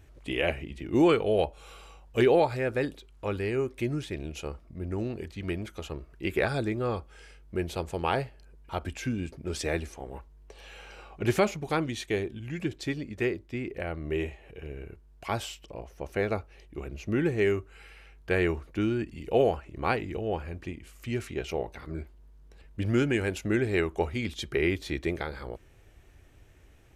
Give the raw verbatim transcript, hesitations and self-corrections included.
det er i det øvrige år. Og i år har jeg valgt at lave genudsendelser med nogle af de mennesker, som ikke er her længere, men som for mig har betydet noget særligt for mig. Og det første program, vi skal lytte til i dag, det er med øh, præst og forfatter Johannes Møllehave, der jo døde i år, i maj i år. Han blev fireogfirs år gammel. Mit møde med Johannes Møllehave går helt tilbage til dengang han var